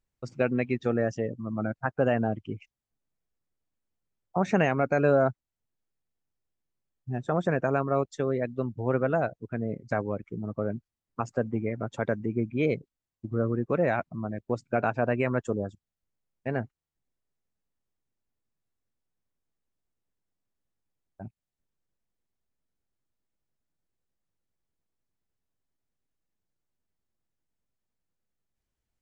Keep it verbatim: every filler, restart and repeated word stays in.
Coast guard নাকি চলে আসে, মানে থাকতে দেয় না আর কি। সমস্যা নেই, আমরা তাহলে আহ, হ্যাঁ সমস্যা নেই, তাহলে আমরা হচ্ছে ওই একদম ভোরবেলা ওখানে যাবো আর কি, মনে করেন পাঁচটার দিকে বা ছয়টার দিকে গিয়ে ঘোরাঘুরি করে আ- মানে কোস্টগার্ড আসার আগে আমরা চলে আসবো, তাই না?